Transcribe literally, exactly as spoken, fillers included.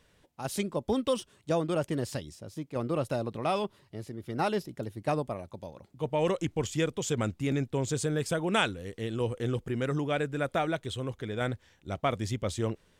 a cinco puntos, ya Honduras tiene seis. Así que Honduras está del otro lado en semifinales y calificado para la Copa Oro. Copa Oro, y por cierto, se mantiene entonces en la hexagonal, en los, en los primeros lugares de la tabla, que son los que le dan la participación